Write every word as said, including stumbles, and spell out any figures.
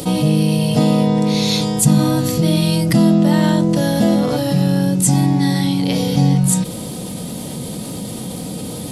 Don't think about the world tonight. It's